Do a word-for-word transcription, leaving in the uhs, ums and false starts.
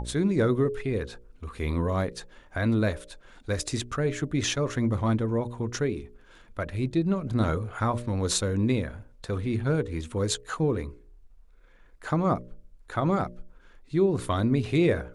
Soon the ogre appeared, looking right and left, lest his prey should be sheltering behind a rock or tree. But he did not know Halfman was so near till he heard his voice calling, "Come up, come up, you'll find me here."